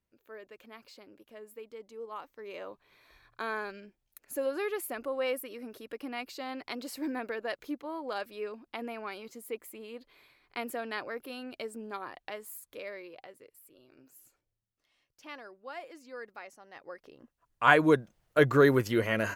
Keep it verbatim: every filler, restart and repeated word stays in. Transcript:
for the connection, because they did do a lot for you. Um, so those are just simple ways that you can keep a connection, and just remember that people love you and they want you to succeed. And so networking is not as scary as it seems. Tanner, what is your advice on networking? I would agree with you, Hannah.